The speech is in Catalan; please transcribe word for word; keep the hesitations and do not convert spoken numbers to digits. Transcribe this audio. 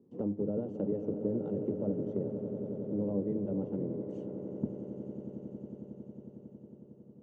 temporada seria suplent a l'equip valencià, no gaudint de massa minuts.